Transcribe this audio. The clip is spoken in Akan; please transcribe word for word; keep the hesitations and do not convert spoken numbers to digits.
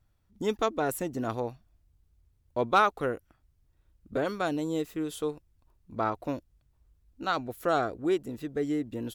Nyimpa baasa gyina hɔ. Ɔbaa kor, barima a n'enyi efir nso baako, na abofra a woedzi mfe bɛyɛ ebien